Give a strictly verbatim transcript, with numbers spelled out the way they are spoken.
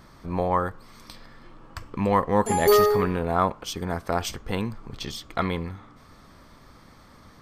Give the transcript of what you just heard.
more more more connections coming in and out, so you're gonna have faster ping, which is, I mean,